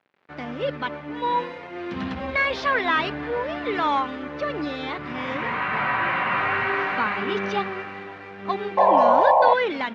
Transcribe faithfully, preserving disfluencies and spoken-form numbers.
Tể Bạch Môn, nay sao lại cúi lòn cho nhẹ thế? Phải chăng ông có ngỡ tôi là